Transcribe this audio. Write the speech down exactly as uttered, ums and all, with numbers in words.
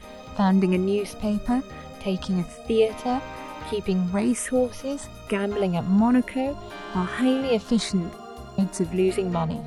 founding a newspaper, taking a theatre, keeping racehorses, gambling at Monaco, are highly efficient modes of losing money.